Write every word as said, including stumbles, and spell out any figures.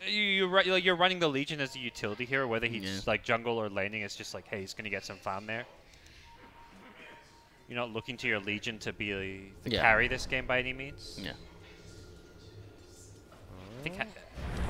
You, you're, like, you're running the Legion as a utility hero, whether he's yeah. like jungle or laning. It's just like, hey, he's going to get some farm there. You're not looking to your Legion to be to yeah. carry this game by any means. Yeah. I think ha